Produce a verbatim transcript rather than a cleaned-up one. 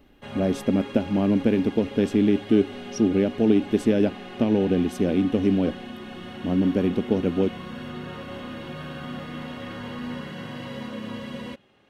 Väistämättä maailmanperintökohteisiin liittyy suuria poliittisia ja taloudellisia intohimoja. Maailmanperintökohde voi